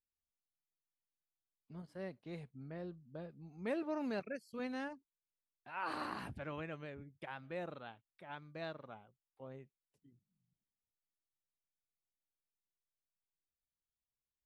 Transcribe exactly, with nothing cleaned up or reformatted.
No sé qué es Mel, Mel- Melbourne me resuena. Ah, pero bueno, me- Canberra, Canberra. Pues, sí.